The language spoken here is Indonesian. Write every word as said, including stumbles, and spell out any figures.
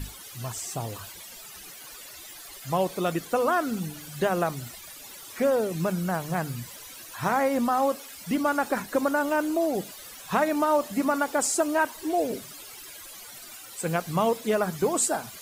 masalah. Maut telah ditelan dalam kemenangan. Hai maut, di manakah kemenanganmu? Hai maut, di manakah sengatmu? Sengat maut ialah dosa.